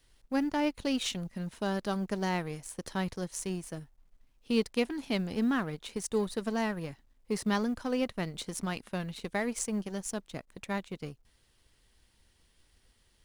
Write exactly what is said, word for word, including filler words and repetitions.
When Diocletian conferred on Galerius the title of Caesar, he had given him in marriage his daughter Valeria, whose melancholy adventures might furnish a very singular subject for tragedy.